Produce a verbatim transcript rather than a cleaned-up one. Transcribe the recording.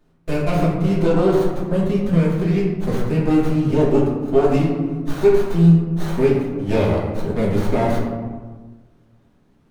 Argentinos twenty twenty-three sustainability yearbook for the sixteenth straight year. So that is that.